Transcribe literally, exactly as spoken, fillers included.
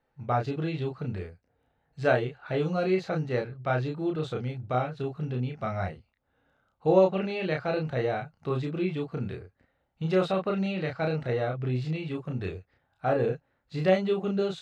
बाजिब्रै जौखोन्दो, जाय हायुंआरि सानजेर बाजिगु दशमिक बा जौखोन्दोनि बाङाइ। हौवाफोरनि लेखारोंथाया दजिब्रै जौखोन्दो, हिनजावसाफोरनि लेखारोंथाया ब्रैजिनै जौखोन्दो आरो जिदाइन जौखोन्दो